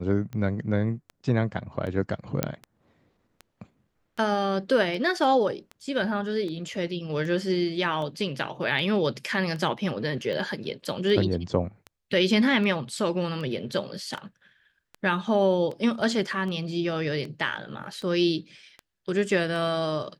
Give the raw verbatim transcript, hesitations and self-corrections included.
就是能能尽量赶回来就赶回来。呃，对，那时候我基本上就是已经确定我就是要尽早回来，因为我看那个照片，我真的觉得很严重，就是很严重。对，以前他也没有受过那么严重的伤，然后因为而且他年纪又有点大了嘛，所以我就觉得